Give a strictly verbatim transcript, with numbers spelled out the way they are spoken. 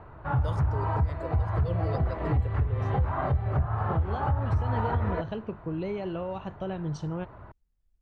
ضغط والدنيا كانت ضغط برضه ولا الدنيا كانت حلوه شويه؟ والله اول سنه دي لما دخلت الكليه اللي هو واحد طالع من ثانويه